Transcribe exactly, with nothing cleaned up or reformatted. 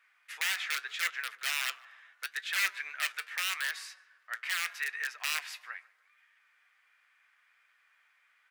flesh are the children of God, but the children of the promise are counted as offspring.